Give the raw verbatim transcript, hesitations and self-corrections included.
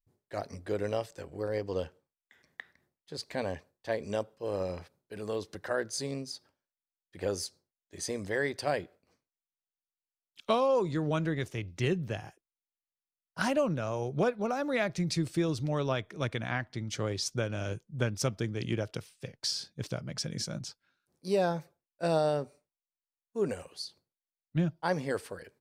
gotten good enough that we're able to just kind of tighten up a bit of those Picard scenes because they seem very tight. Oh, you're wondering if they did that. I don't know. What what I'm reacting to feels more like like an acting choice than a than something that you'd have to fix, if that makes any sense. Yeah. Uh, who knows? Yeah. I'm here for it.